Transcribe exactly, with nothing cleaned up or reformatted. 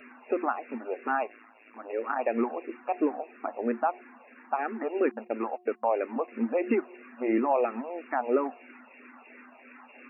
Chốt lãi thì nửa sai, còn nếu ai đang lỗ thì cắt lỗ, phải có nguyên tắc. tám đến mười phần trăm lỗ được coi là mức dễ chịu vì lo lắng càng lâu